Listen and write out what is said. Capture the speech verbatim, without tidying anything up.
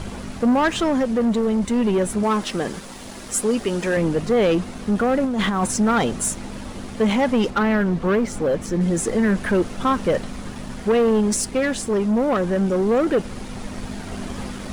The marshal had been doing duty as watchman, sleeping during the day and guarding the house nights, the heavy iron bracelets in his inner coat pocket weighing scarcely more than the loaded